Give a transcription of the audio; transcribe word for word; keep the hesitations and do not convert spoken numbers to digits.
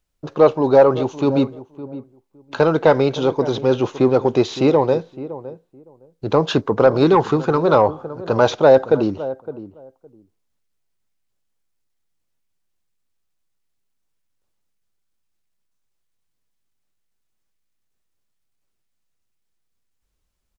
do próximo lugar onde o filme, canonicamente, os acontecimentos do filme aconteceram, né? Então, tipo, pra mim ele é um filme fenomenal, até mais pra época dele.